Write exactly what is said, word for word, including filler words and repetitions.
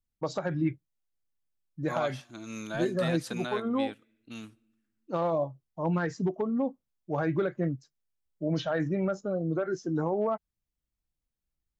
بصاحب ليهم. دي اه حاجه. عشان ده عيلتي هيسيبوا سنها كله. كبير. امم. اه هم هيسيبوا كله وهيجوا لك انت، ومش عايزين مثلا المدرس اللي هو